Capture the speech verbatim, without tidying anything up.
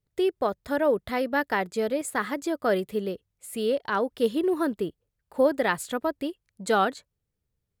ତି ପଥର ଉଠାଇବା କାର୍ଯ୍ୟରେ ସାହାଯ୍ୟ କରିଥିଲେ, ସିଏ ଆଉ କେହି ନୁହନ୍ତି, ଖୋଦ୍ ରାଷ୍ଟ୍ରପତି ଜର୍ଜ